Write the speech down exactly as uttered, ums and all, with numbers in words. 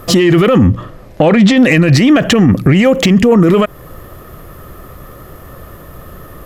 இருவரும் origin energy மற்றும் Rio Tinto நிறுவன